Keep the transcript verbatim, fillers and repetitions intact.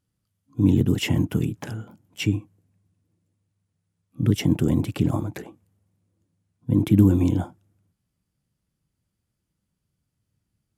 milleduecento Ital, C, duecentoventi chilometri, ventiduemila.